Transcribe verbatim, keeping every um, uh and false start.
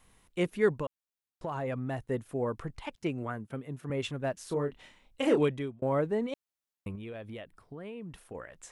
If your book apply a method for protecting one from information of that sort, it would do more than anything you have yet claimed for it.